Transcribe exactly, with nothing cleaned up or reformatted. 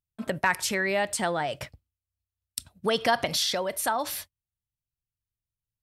the bacteria to like wake up and show itself.